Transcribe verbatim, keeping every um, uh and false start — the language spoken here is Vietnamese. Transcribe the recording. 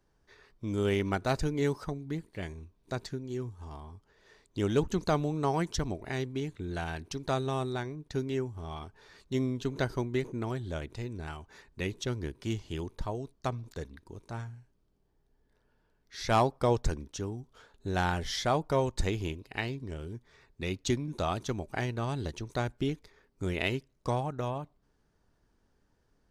Người mà ta thương yêu không biết rằng ta thương yêu họ. Nhiều lúc chúng ta muốn nói cho một ai biết là chúng ta lo lắng, thương yêu họ, nhưng chúng ta không biết nói lời thế nào để cho người kia hiểu thấu tâm tình của ta. Sáu câu thần chú là sáu câu thể hiện ái ngữ để chứng tỏ cho một ai đó là chúng ta biết người ấy có đó